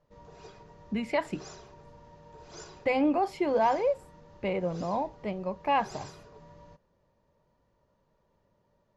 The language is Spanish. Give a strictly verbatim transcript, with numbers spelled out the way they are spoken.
Dice así: tengo ciudades, pero no tengo casas.